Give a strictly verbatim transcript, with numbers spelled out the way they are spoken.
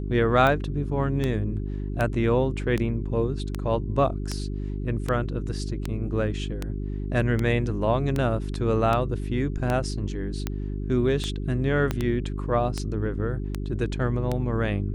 We arrived before noon at the old trading post called Buck's in front of the Stickeen Glacier, and remained long enough to allow the few passengers who wished a nearer view to cross the river to the terminal moraine.